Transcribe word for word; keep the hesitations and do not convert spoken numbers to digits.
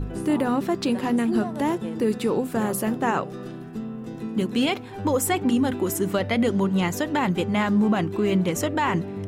từ đó phát triển khả năng hợp tác, tự chủ và sáng tạo. Được biết, bộ sách Bí mật của sự vật đã được một nhà xuất bản Việt Nam mua bản quyền để xuất bản.